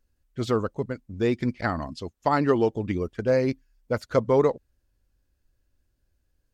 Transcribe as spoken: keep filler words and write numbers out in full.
deserve equipment they can count on. So find your local dealer today. That's Kubota.